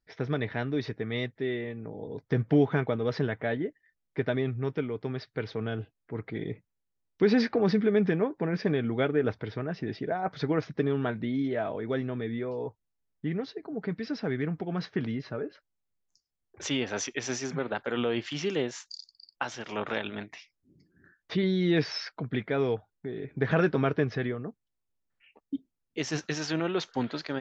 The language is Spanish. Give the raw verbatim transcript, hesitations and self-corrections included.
estás manejando y se te meten o te empujan cuando vas en la calle, que también no te lo tomes personal, porque pues es como simplemente, ¿no? Ponerse en el lugar de las personas y decir, ah, pues seguro está teniendo un mal día o igual y no me vio. Y no sé, como que empiezas a vivir un poco más feliz, ¿sabes? Sí, esa, sí- esa sí es verdad, pero lo difícil es hacerlo realmente. Sí, es complicado eh, dejar de tomarte en serio, ¿no? Ese es, ese es uno de los puntos que me